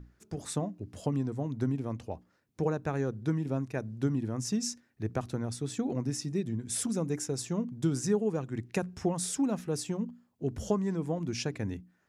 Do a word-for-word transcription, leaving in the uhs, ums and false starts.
pour cent au premier novembre deux mille vingt-trois. Pour la période deux mille vingt-quatre deux mille vingt-six, les partenaires sociaux ont décidé d'une sous-indexation de zéro virgule quatre points sous l'inflation au premier novembre de chaque année.